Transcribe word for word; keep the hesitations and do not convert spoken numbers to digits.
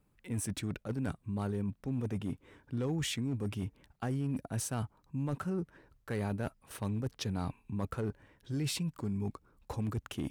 Institute ꯑꯗꯨꯅ ꯃꯥꯂꯦꯝ ꯄꯨꯝꯕꯗꯒꯤ ꯂꯧꯎ-ꯁꯤꯡꯎꯕꯒꯤ ꯑꯏꯪ-ꯑꯁꯥ ꯃꯈꯜ ꯀꯌꯥꯗ ꯐꯪꯕ ꯆꯅꯥ ꯃꯈꯜ ꯂꯤꯁꯤꯡ ꯀꯨꯟ ꯃꯨꯛ ꯈꯣꯝꯒꯠꯈꯤ꯫